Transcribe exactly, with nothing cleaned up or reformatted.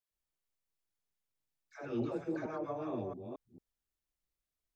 Cara, eu nunca fui em carnaval, não.